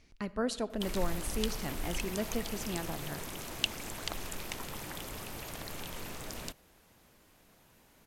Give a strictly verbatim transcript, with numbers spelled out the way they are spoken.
I burst open the door and seized him as he lifted his hand on her.